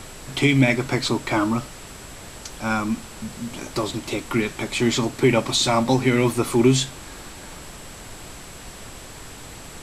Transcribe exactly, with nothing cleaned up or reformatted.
two megapixel camera. Um, it doesn't take great pictures. I'll put up a sample here of the photos.